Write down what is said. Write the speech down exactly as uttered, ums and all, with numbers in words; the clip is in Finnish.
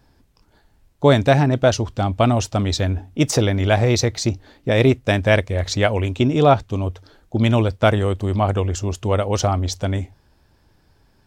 Koen tähän epäsuhtaan panostamisen itselleni läheiseksi ja erittäin tärkeäksi ja olinkin ilahtunut, kun minulle tarjoutui mahdollisuus tuoda osaamistani